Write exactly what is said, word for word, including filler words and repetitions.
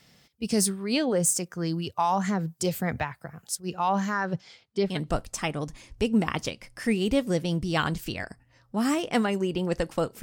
Because realistically, we all have different backgrounds. We all have different... book titled Big Magic, Creative Living Beyond Fear. Why am I leading with a quote from